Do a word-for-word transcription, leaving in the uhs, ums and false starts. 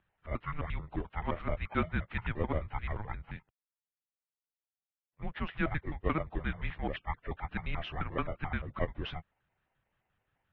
y un corte más radical del que llevaba anteriormente. Muchos ya me comparan con el mismo aspecto que tenía Superman en el campus.